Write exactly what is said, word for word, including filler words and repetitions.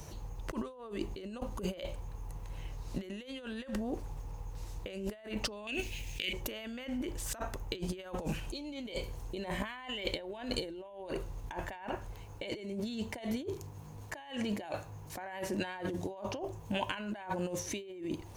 puɗowi e nokku he ɗe leñol lebu e ngari toon e temedde sappo e jeegom indi nde ina haale e won e lowre akar eɗen jii kadi kaldigal faransinaajo gooto mo andaka no feewi